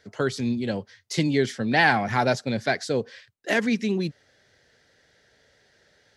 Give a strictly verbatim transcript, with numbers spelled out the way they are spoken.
the person, you know, ten years from now and how that's going to affect. So everything we